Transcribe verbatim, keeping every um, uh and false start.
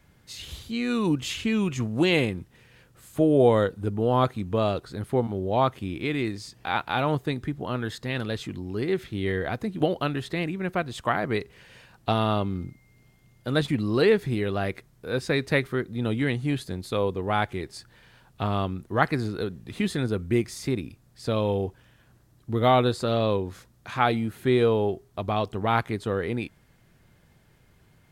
huge, huge win for the Milwaukee Bucks and for Milwaukee. It is, I, I don't think people understand unless you live here. I think you won't understand, even if I describe it, um, unless you live here. Like, let's say, take for, you know, you're in Houston, so the Rockets, um, Rockets is a, Houston is a big city. So regardless of how you feel about the Rockets or any